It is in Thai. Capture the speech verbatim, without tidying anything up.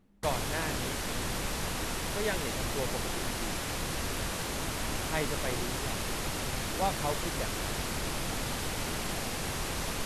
ก่อนหน้านี้ก็ยังเห็นทำตัวปกติดีใครจะไปรู้ล่ะว่าเขาคิดอย่างไร